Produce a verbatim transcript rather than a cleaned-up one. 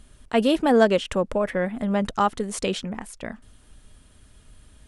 I gave my luggage to a porter and went off to the station master.